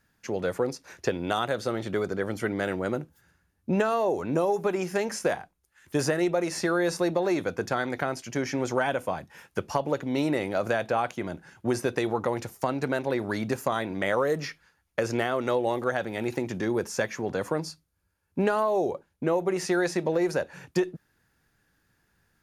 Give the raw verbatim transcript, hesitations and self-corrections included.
difference, to not have something to do with the difference between men and women? No, nobody thinks that. Does anybody seriously believe at the time the Constitution was ratified, the public meaning of that document was that they were going to fundamentally redefine marriage as now no longer having anything to do with sexual difference? No, nobody seriously believes that. Did